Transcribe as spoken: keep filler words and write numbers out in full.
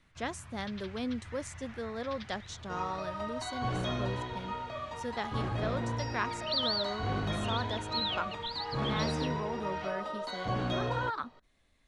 Just then, the wind twisted the little Dutch doll and loosened his clothespin, so that he fell to the grass below with a sawdusty bump, and as he rolled over, he said, "Mama!"